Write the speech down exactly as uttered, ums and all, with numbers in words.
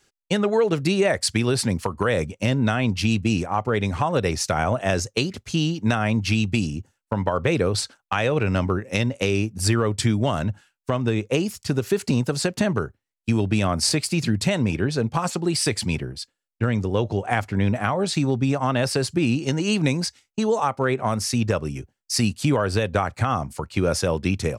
In the world of D X, be listening for Greg N nine G B operating holiday style as eight P nine G B from Barbados, I O T A number N A zero two one, from the eighth to the fifteenth of September. He will be on sixty through ten meters and possibly six meters. During the local afternoon hours, he will be on S S B. In the evenings, he will operate on C W. See Q R Z dot com for Q S L details.